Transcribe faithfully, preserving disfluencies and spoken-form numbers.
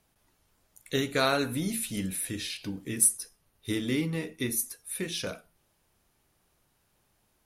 Egal wieviel Fisch du isst, Helene ist Fischer.